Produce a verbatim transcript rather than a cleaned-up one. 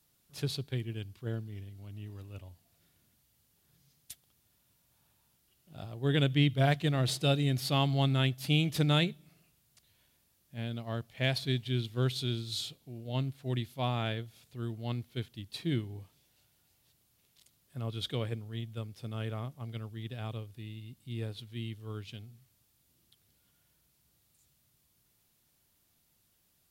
participated in prayer meeting when you were little. Uh, we're going to be back in our study in Psalm one nineteen tonight, and our passage is verses one forty-five through one fifty-two, and I'll just go ahead and read them tonight. I'm going to read out of the E S V version.